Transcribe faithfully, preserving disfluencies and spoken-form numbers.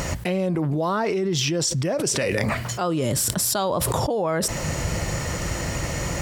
and why it is just devastating. Oh, yes. So, of course,